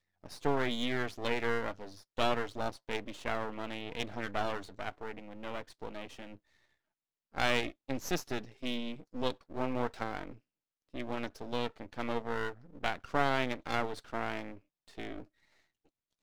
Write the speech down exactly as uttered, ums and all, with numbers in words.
A story years later of his daughter's lost baby shower money, eight hundred dollars evaporating with no explanation. I insisted he look one more time. He wanted to look and come over back crying, and I was crying too.